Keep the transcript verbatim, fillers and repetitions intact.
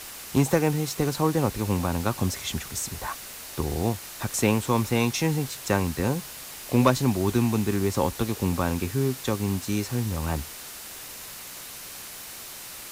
인스타그램 해시태그 서울대는 어떻게 공부하는가 검색해주시면 좋겠습니다. 또 학생, 수험생, 취준생, 직장인 등 공부하시는 모든 분들을 위해서 어떻게 공부하는 게 효율적인지 설명한